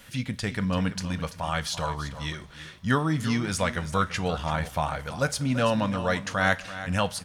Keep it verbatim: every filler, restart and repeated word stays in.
If you could take a moment to leave a five-star review. Your review is like a virtual high five. It lets me know I'm on the right track and helps